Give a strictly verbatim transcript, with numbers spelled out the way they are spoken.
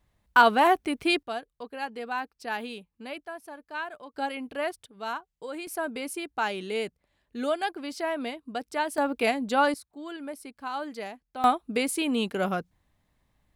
आ वैह तिथि पर ओकरा देबाक चाही नहि तँ सरकार ओकर इंटरेस्ट वा ओहिसँ बेसी पाइ लेत। लोनक विषयमे बच्चासबकेँ जँ इस्कूलमे सिखाओल जाय तँ बेसी नीक रहत।